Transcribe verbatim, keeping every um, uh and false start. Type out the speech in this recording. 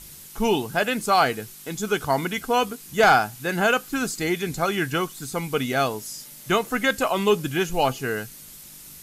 Cool, head inside. Into the comedy club? Yeah, then head up to the stage and tell your jokes to somebody else. Don't forget to unload the dishwasher.